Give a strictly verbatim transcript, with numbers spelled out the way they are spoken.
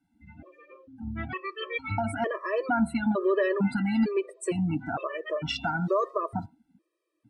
Aus einer Einmannfirma wurde ein Unternehmen mit zehn Mitarbeitern. Standort war